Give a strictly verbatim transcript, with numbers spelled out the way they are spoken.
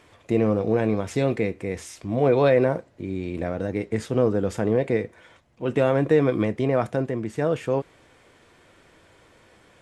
Tiene una, una animación que, que es muy buena y la verdad que es uno de los animes que últimamente me, me tiene bastante enviciado. Yo